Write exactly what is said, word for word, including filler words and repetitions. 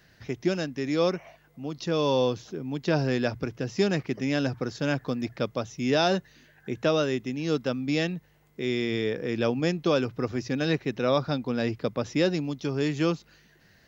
gestión anterior muchos, muchas de las prestaciones que tenían las personas con discapacidad estaba detenido también eh, el aumento a los profesionales que trabajan con la discapacidad y muchos de ellos